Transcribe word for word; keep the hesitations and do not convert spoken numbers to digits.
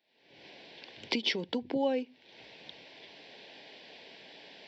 ты че тупой